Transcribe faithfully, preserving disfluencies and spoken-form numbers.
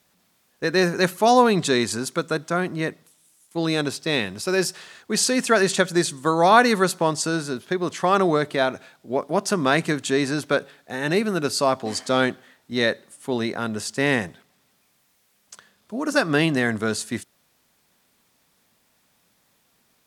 They're, they're following Jesus, but they don't yet fully understand. So there's we see throughout this chapter this variety of responses as people are trying to work out what, what to make of Jesus, but and even the disciples don't yet fully understand. But what does that mean there in verse fifteen?